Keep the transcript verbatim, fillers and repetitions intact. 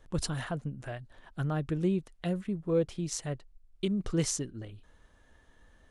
but I hadn't then, and I believed every word he said implicitly.